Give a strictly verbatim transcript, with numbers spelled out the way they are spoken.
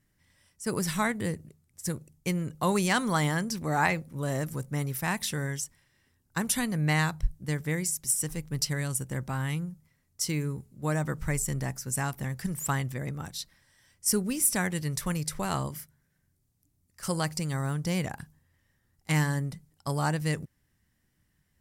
So it was hard to, so in O E M land where I live with manufacturers, I'm trying to map their very specific materials that they're buying to whatever price index was out there and couldn't find very much. So we started in twenty twelve collecting our own data. And a lot of it